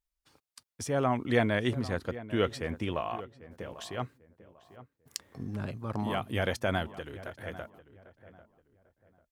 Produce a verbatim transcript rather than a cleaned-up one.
siellä on lienee ihmisiä, jotka työkseen tilaa teoksia. Näin varmaan. Ja järjestää näyttelyitä heitä